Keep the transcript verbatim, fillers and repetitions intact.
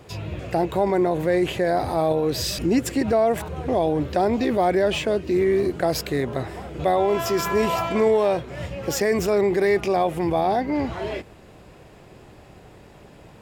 Dann kommen noch welche aus Nitzkidorf, ja, und dann die Warjascher, die Gastgeber. Bei uns ist nicht nur das Hänsel und Gretel auf dem Wagen.